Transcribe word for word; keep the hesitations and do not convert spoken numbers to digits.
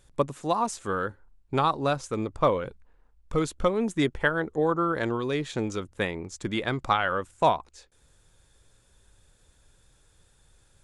But the philosopher, not less than the poet, postpones the apparent order and relations of things to the empire of thought.